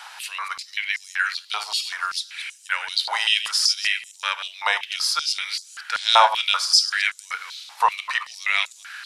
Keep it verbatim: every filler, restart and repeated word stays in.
from the community leaders and business leaders, you know, as we at the city level make decisions to have the necessary input from the people that are out there.